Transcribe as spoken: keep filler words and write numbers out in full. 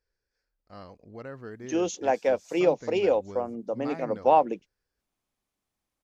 uh, whatever it is, just like a frio frio from Dominican Republic.